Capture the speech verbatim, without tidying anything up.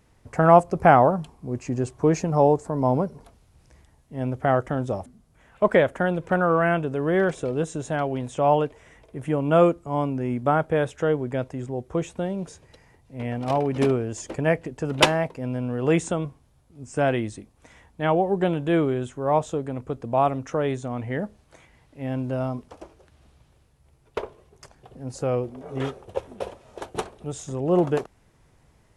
Turn off the power, which you just push and hold for a moment, and the power turns off. Okay, I've turned the printer around to the rear, so this is how we install it. If you'll note on the bypass tray, we got these little push things, and all we do is connect it to the back and then release them. It's that easy. Now what we're going to do is we're also going to put the bottom trays on here, and um, and so the, this is a little bit